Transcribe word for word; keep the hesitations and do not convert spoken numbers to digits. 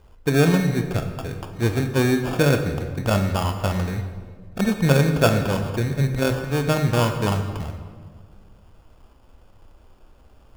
The German detective visited the survey of the Dunbar family, and has known Sam Johnston and Percival Dunbar's lifetime.